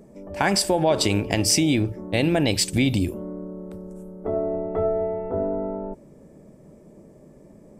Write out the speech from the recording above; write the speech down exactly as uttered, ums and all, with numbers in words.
Thanks for watching and see you in my next video.